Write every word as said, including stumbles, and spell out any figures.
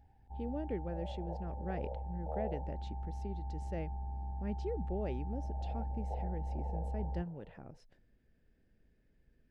He wondered whether she was not right, and regretted that she proceeded to say, "My dear boy, you mustn't talk these heresies inside Dunwood House."